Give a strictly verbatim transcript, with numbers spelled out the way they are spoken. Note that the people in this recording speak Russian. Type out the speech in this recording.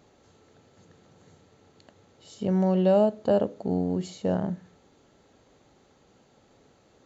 симулятор гуся